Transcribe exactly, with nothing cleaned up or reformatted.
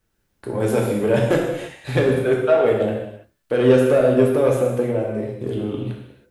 como esa fibra. Está buena, pero ya está, ya está bastante grande el,